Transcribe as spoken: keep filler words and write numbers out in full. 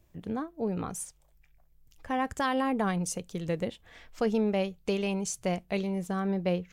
uymaz. Karakterler de aynı şekildedir. Fahim Bey, Deli Enişte, Ali Nizami Bey,